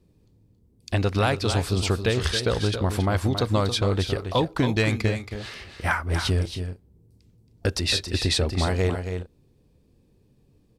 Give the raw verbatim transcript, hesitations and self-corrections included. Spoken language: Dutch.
En dat lijkt alsof het een soort tegengesteld is, maar voor mij voelt dat nooit zo. Dat je ook kunt denken, ja, weet je, het is, het is ook maar redelijk.